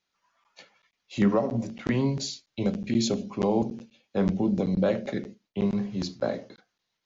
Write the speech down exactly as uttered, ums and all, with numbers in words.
He wrapped the twins in a piece of cloth and put them back in his bag.